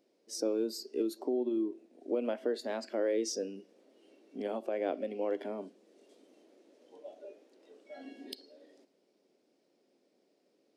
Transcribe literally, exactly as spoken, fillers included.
So it was it was cool to win my first NASCAR race, and you know, hopefully I got many more to come.